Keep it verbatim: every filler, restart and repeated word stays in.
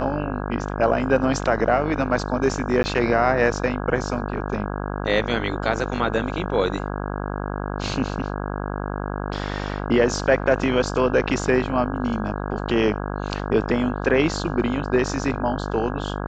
ela ainda não está grávida, mas quando esse dia chegar, essa é a impressão que eu tenho. É, meu amigo, casa com madame quem pode. E as expectativas todas é que seja uma menina, porque eu tenho três sobrinhos desses irmãos todos,